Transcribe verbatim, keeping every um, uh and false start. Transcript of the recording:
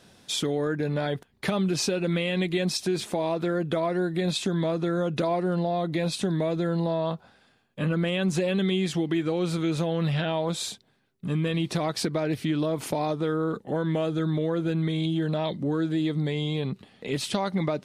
sword, and I've come to set a man against his father, a daughter against her mother, a daughter-in-law against her mother-in-law, and a man's enemies will be those of his own house. And then he talks about, if you love father or mother more than me, you're not worthy of me. And it's talking about